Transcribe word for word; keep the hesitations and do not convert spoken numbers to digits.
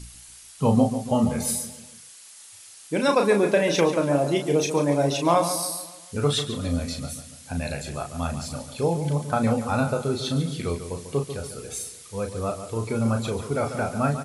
どうも、ポンです。世の中全部種にしよう種ラジ、よろしくお願いします。よろしくお願いします。種ラジは毎日の興味の種をあなたと一緒に拾うポッドキャストです。お相手は東京の街をふらふら毎